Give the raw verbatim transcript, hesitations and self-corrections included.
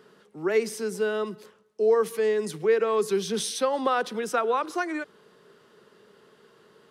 racism, orphans, widows. There's just so much. And we decide, well, I'm just not going to do it.